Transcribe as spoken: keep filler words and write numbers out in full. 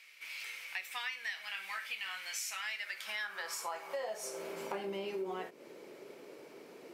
I find that when I'm working on the side of a canvas like this, I may want